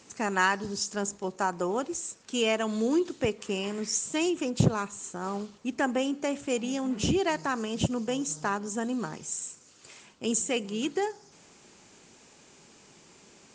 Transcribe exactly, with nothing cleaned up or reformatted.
canário dos transportadores, que eram muito pequenos, sem ventilação e também interferiam diretamente no bem-estar dos animais. Em seguida,